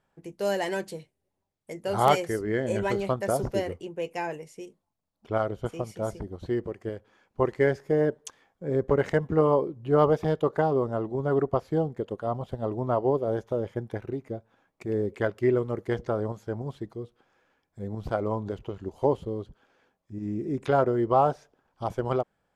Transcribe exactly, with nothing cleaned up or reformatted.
durante toda la noche. Ah, qué Entonces, bien, el eso es baño está súper fantástico. impecable, sí, Claro, eso es sí, sí, sí. fantástico, sí, porque, porque es que, eh, por ejemplo, yo a veces he tocado en alguna agrupación, que tocábamos en alguna boda de esta de gente rica, que, que alquila una orquesta de once músicos en un salón de estos lujosos, y, y claro, y vas, hacemos la